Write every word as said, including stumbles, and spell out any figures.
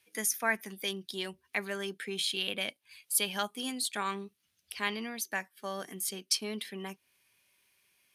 This far, then thank you. I really appreciate it. Stay healthy and strong, kind and respectful, and stay tuned for next